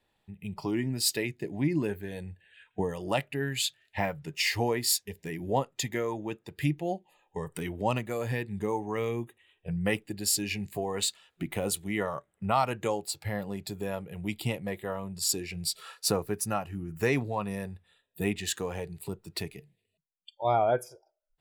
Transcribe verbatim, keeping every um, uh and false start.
including the state that we live in, where electors have the choice if they want to go with the people or if they want to go ahead and go rogue and make the decision for us, because we are not adults apparently to them and we can't make our own decisions. So if it's not who they want in, they just go ahead and flip the ticket. Wow, that's